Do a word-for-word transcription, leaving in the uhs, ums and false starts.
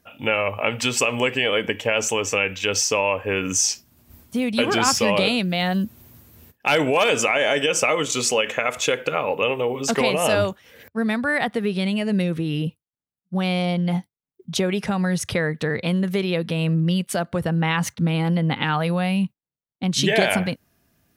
No, I'm just I'm looking at like the cast list and I just saw his. Dude, you I were off your game, it. man. I was. I, I guess I was just like half checked out. I don't know what was okay, going on. Okay, so remember at the beginning of the movie when Jodie Comer's character in the video game meets up with a masked man in the alleyway and she yeah. gets something.